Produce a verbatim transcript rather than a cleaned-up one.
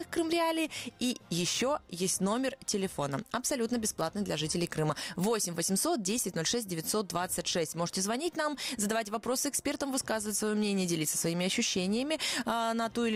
Крым Реалии. И еще есть номер телефона, абсолютно бесплатный для жителей Крыма. восемь восемьсот десять ноль шесть девятьсот двадцать шесть. Можете звонить нам, задавать вопросы экспертам, высказывать свое мнение, делиться своими ощущениями а, на ту или